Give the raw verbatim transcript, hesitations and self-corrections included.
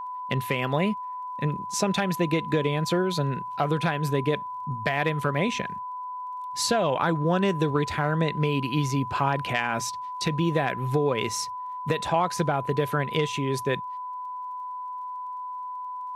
and family. And sometimes they get good answers and other times they get bad information. So I wanted the Retirement Made Easy podcast to be that voice that talks about the different issues that